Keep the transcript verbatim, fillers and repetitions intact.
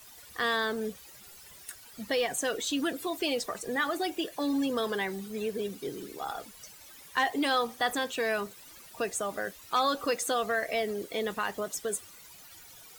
Um, but yeah, so she went full Phoenix Force, and that was like the only moment I really, really loved. Uh, no, that's not true. Quicksilver. All of Quicksilver in, in Apocalypse was